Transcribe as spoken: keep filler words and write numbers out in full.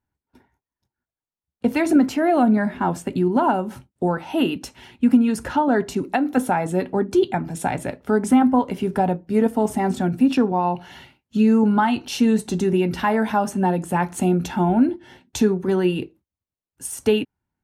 If there's a material on your house that you love or hate, you can use color to emphasize it or de-emphasize it. For example, if you've got a beautiful sandstone feature wall, you might choose to do the entire house in that exact same tone to really state